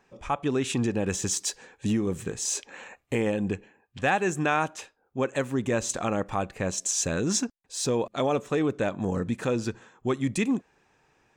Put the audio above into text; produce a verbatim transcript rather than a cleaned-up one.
population geneticist's view of this. And that is not what every guest on our podcast says. So I want to play with that more, because what you didn't